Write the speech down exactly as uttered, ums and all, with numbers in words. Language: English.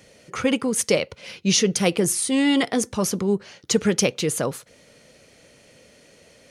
Critical step you should take as soon as possible to protect yourself.